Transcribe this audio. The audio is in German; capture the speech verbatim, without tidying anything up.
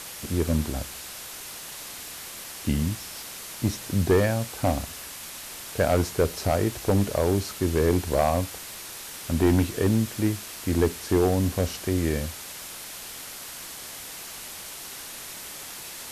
ihrem Gleich. Dies ist der Tag, der als der Zeitpunkt ausgewählt ward, an dem ich endlich die Lektion verstehe.